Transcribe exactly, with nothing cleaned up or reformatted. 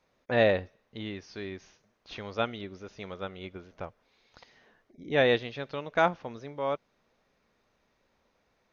É, isso, isso. Tinha uns amigos, assim, umas amigas e tal. E aí a gente entrou no carro, fomos embora.